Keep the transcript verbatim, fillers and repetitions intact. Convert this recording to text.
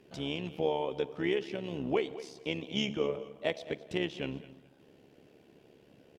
For the creation waits in eager expectation